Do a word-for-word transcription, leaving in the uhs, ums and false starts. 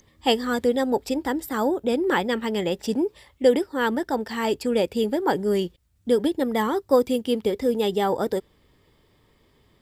Hẹn hò từ năm một nghìn chín trăm tám mươi sáu đến mãi năm hai nghìn không trăm lẻ chín, Lưu Đức Hoa mới công khai Chu Lệ Thiên với mọi người. Được biết năm đó, cô thiên kim tiểu thư nhà giàu ở tuổi